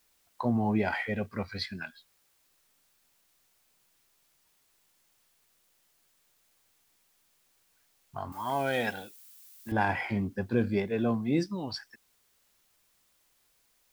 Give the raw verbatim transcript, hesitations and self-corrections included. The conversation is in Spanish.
como viajero profesional? Vamos a ver, la gente prefiere lo mismo,